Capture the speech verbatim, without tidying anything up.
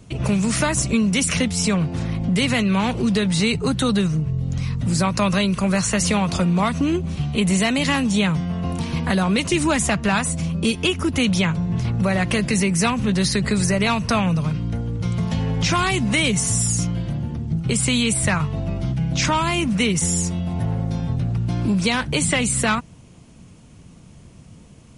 Qu'on vous fasse une description d'événements ou d'objets autour de vous. Vous entendrez une conversation entre Martin et des Amérindiens. Alors mettez-vous à sa place et écoutez bien. Voilà quelques exemples de ce que vous allez entendre. Try this. Essayez ça. Try this. Ou bien essaye ça.